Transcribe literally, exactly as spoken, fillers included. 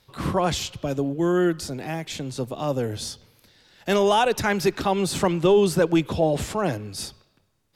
crushed by the words and actions of others. And a lot of times it comes from those that we call friends.